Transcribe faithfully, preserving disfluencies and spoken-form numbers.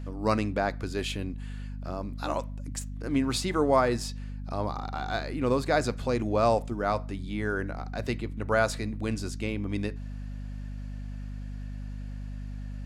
a running back position. Um, I don't, I mean, receiver wise, um, I, you know, those guys have played well throughout the year. And I think if Nebraska wins this game, I mean, that